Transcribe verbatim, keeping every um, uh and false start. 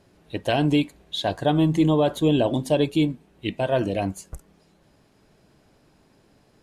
Eta handik, sakramentino batzuen laguntzarekin, iparralderantz.